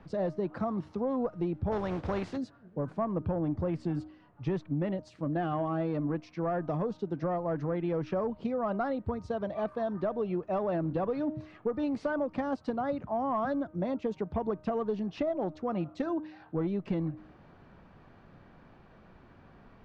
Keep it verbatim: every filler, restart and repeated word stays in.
as they come through the polling places, or from the polling places just minutes from now. I am Rich Girard, the host of the Draw at Large radio show here on ninety point seven F M W L M W. We're being simulcast tonight on Manchester Public Television Channel twenty-two, where you can